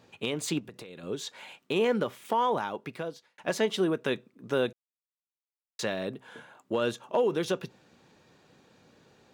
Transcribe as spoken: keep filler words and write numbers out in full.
and seed potatoes, and the fallout, because essentially what the the said was, oh, there's a